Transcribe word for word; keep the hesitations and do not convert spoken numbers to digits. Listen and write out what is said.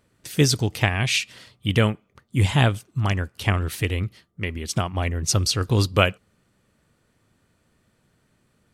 physical cash. You don't, you have minor counterfeiting. Maybe it's not minor in some circles, but